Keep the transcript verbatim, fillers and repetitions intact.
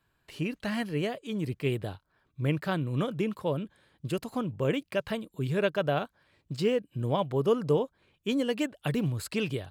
ᱛᱷᱤᱨ ᱛᱟᱦᱮᱱ ᱨᱮᱭᱟᱜ ᱤᱧ ᱨᱤᱠᱟᱹᱭᱮᱫᱟ, ᱢᱮᱱᱠᱷᱟᱱ ᱱᱩᱱᱟᱹᱜ ᱫᱤᱱ ᱠᱷᱚᱱ ᱡᱚᱛᱚᱠᱷᱚᱱ ᱵᱟᱹᱲᱤᱡ ᱠᱟᱛᱷᱟᱧ ᱩᱭᱦᱟᱹᱨ ᱟᱠᱟᱫᱟ ᱡᱮ ᱱᱚᱶᱟ ᱵᱚᱫᱚᱞ ᱫᱚ ᱤᱧ ᱞᱟᱹᱜᱤᱫ ᱟᱹᱰᱤ ᱢᱩᱥᱠᱤᱞ ᱜᱮᱭᱟ ᱾